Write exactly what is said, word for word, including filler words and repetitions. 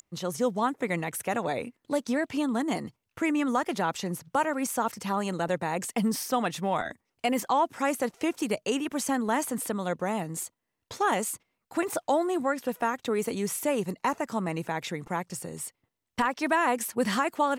you'll want for your next getaway, like European linen, premium luggage options, buttery soft Italian leather bags, and so much more. And is all priced at fifty to eighty percent less than similar brands. Plus, Quince only works with factories that use safe and ethical manufacturing practices. Pack your bags with high-quality